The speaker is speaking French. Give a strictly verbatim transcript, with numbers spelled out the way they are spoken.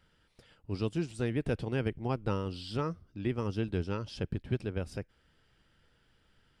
Aujourd'hui, je vous invite à tourner avec moi dans Jean, l'Évangile de Jean, chapitre huit, le verset